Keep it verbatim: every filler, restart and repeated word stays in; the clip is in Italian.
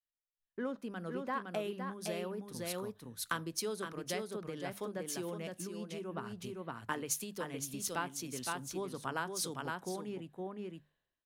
L'ultima novità, L'ultima novità è il Museo, è il Museo Etrusco, Etrusco, ambizioso, ambizioso progetto, progetto della Fondazione, della Fondazione Luigi Rovati, Luigi Rovati, allestito, allestito negli spazi del sontuoso palazzo Bocconi Ricconi